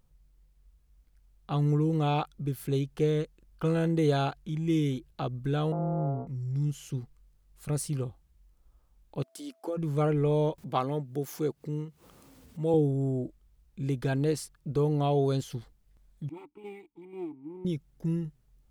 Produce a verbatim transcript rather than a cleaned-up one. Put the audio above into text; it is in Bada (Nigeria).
Angulunga befleike klandea ile ablamu nusu Fransi lo. Oti Côte d'Ivoire lo ballon bofuekun mowu Leganés do ŋa wensu. Nikun